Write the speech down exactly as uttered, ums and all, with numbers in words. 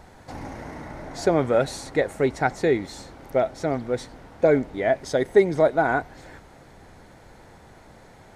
Some of us get free tattoos, but some of us don't yet. So things like that